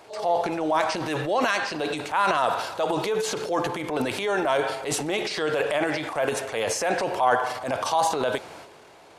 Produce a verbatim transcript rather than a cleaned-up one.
talk and no action. The one action that you can have that will give support to people in the here and now is make sure that energy credits play a central part in a cost of living